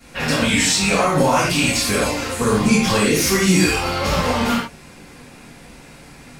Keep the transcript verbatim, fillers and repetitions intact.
W C R Y Gainesville, where we play it for you.